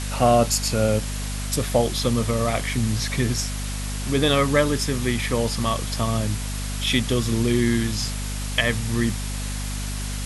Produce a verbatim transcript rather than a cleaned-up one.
hard to to fault some of her actions, because within a relatively short amount of time she does lose every